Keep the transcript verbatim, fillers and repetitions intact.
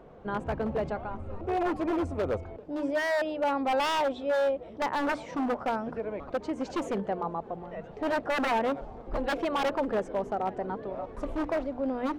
Asta când pleci acasă. Bă, mulțumim să vedeți. Mizerii, ambalaje, dar am luat și un bocan. Tot ce zici, ce simte mama pământ? Răcăbare. Când vei fi mare, cum crezi că o să arate natura? Să fie un coș de gunoi.